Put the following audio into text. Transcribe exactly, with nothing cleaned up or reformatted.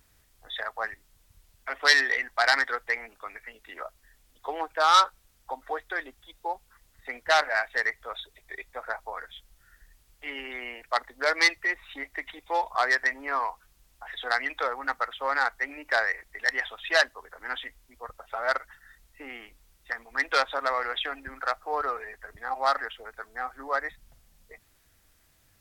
O sea, cuál, cuál fue el, el parámetro técnico en definitiva. Y cómo está compuesto el equipo que se encarga de hacer estos, estos rasporos. Y particularmente si este equipo había tenido asesoramiento de alguna persona técnica de, del área social, porque también nos importa saber si, si al momento de hacer la evaluación de un rasforo de determinados barrios o determinados lugares,